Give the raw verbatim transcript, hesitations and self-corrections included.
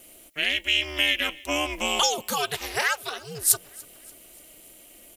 Baby made a boom boom. Oh, good heavens!